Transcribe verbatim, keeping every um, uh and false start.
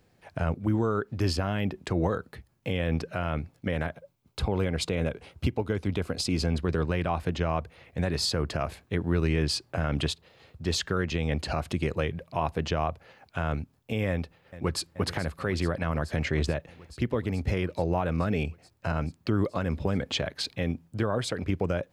Uh, we were designed to work. And um, man, I totally understand that people go through different seasons where they're laid off a job, and that is so tough. It really is um, just discouraging and tough to get laid off a job. Um, and what's what's kind of crazy right now in our country is that people are getting paid a lot of money um, through unemployment checks. And there are certain people that